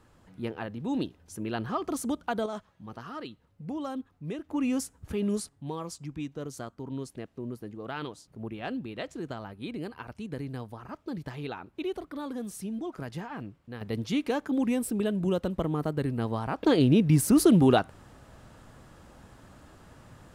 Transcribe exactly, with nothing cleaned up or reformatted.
yang ada di bumi. Sembilan hal tersebut adalah matahari, bulan, Merkurius, Venus, Mars, Jupiter, Saturnus, Neptunus, dan juga Uranus. Kemudian beda cerita lagi dengan arti dari Navaratna di Thailand. Ini terkenal dengan simbol kerajaan. Nah, dan jika kemudian sembilan bulatan permata dari Navaratna ini disusun bulat,